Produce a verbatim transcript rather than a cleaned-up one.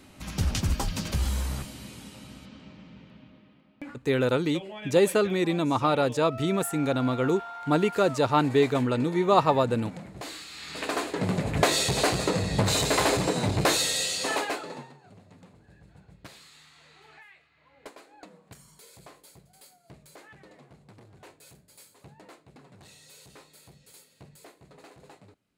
ಏಳರಲ್ಲಿ ಜೈಸಲ್ಮೇರಿನ ಮಹಾರಾಜ ಭೀಮಸಿಂಗನ ಮಗಳು ಮಲಿಕಾ ಜಹಾನ್ ಬೇಗಂಳನ್ನು ವಿವಾಹವಾದನು.